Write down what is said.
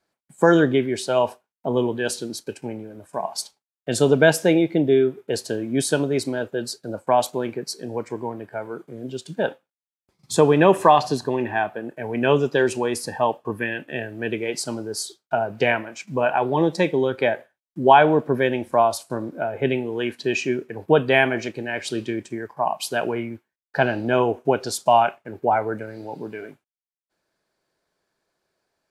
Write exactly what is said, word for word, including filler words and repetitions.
further give yourself a little distance between you and the frost. And so the best thing you can do is to use some of these methods and the frost blankets, in which we're going to cover in just a bit. So we know frost is going to happen, and we know that there's ways to help prevent and mitigate some of this uh, damage. But I want to take a look at why we're preventing frost from uh, hitting the leaf tissue and what damage it can actually do to your crops. That way you kind of know what to spot and why we're doing what we're doing.